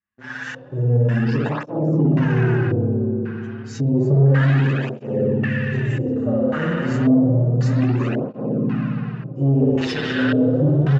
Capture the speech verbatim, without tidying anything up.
Euh, je crois que c'est c'est son travail, son et